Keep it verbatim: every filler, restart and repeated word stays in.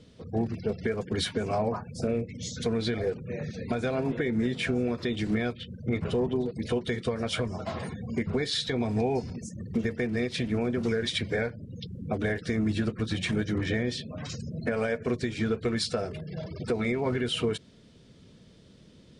pública pela Polícia Penal com tornozeleira, mas ela não permite um atendimento em todo, em todo o território nacional. E com esse sistema novo, independente de onde a mulher estiver, a mulher que tem medida protetiva de urgência, ela é protegida pelo Estado. Então, em o agressor